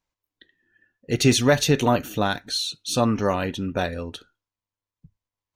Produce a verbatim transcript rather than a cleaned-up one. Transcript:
It is retted like flax, sun-dried and baled.